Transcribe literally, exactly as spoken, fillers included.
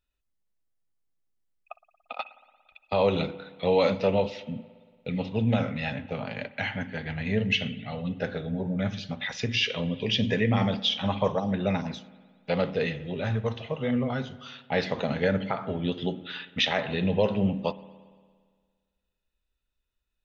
هقول لك، هو انت المف- المفروض ما يعني انت، احنا كجماهير مش هن- او انت كجمهور منافس ما تحاسبش او ما تقولش انت ليه ما عملتش، انا حر اعمل اللي انا عايزه. ده مبدئيا، والاهلي برضه حر يعمل اللي هو عايزه. عايز حكام اجانب حقه ويطلب، مش عاقل لانه برضه من